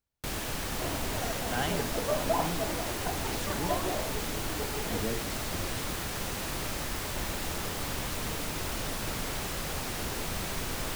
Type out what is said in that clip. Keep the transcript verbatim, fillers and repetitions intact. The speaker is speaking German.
Nein. Okay.